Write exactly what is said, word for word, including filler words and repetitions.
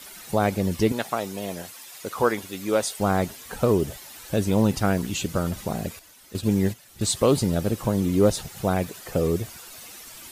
flag in a dignified manner according to the U S flag code. That's the only time you should burn a flag, is when you're disposing of it according to U S flag code.